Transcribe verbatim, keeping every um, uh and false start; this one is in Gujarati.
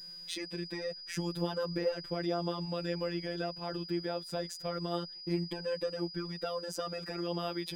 નિશ્ચિત રીતે શોધવાના બે અઠવાડિયામાં મને મળી ગયેલા ભાડુતી વ્યાવસાયિક સ્થળમાં ઇન્ટરનેટ અને ઉપયોગિતાઓને સામેલ કરવામાં આવી છે.